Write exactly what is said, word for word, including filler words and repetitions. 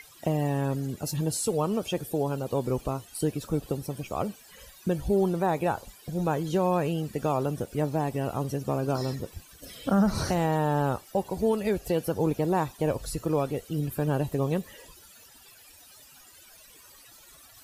eh, alltså hennes son försöker få henne att åberopa psykisk sjukdom som försvar. Men hon vägrar. Hon bara, jag är inte galen typ. Jag vägrar anses vara galen typ. Uh. Eh, och hon utreds av olika läkare och psykologer inför den här rättegången.